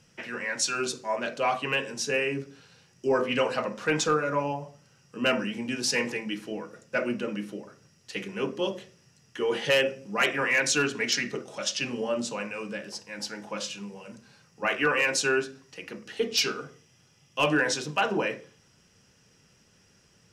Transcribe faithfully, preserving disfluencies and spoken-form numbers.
your answers on that document and save, or if you don't have a printer at all, remember, you can do the same thing before that we've done before. Take a notebook, go ahead, write your answers, make sure you put question one so I know that it's answering question one. Write your answers, take a picture of your answers. And by the way,